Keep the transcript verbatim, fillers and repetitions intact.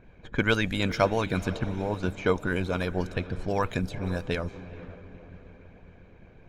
could really be in trouble against the Timberwolves if Joker is unable to take the floor, considering that they are